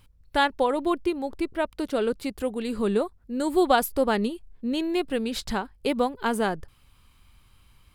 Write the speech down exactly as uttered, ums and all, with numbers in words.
তাঁর পরবর্তী মুক্তিপ্রাপ্ত চলচ্চিত্রগুলি হল নুভু বাস্তবানী, নিন্নে প্রেমিষ্ঠা এবং আজাদ।